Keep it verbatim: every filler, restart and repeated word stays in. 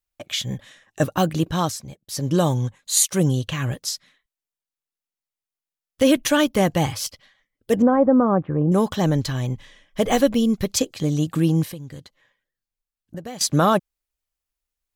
section of ugly parsnips and long, stringy carrots. They had tried their best, but neither Marjorie nor Clementine had ever been particularly green-fingered. The best Marjorie